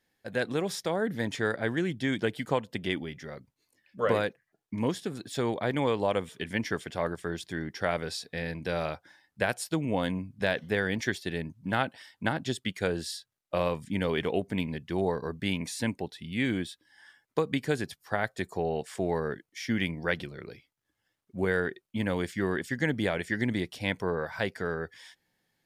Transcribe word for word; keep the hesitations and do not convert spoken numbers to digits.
that Little Star Adventure, I really do, like you called it the gateway drug. Right. But most of, so I know a lot of adventure photographers through Travis, and uh, that's the one that they're interested in. Not not just because of, you know, it opening the door or being simple to use, but because it's practical for shooting regularly. Where, you know, if you're if you're going to be out, if you're going to be a camper or a hiker,